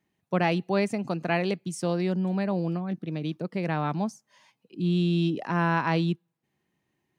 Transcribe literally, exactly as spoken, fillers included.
Por ahí puedes encontrar el episodio número uno, el primerito que grabamos, y uh, ahí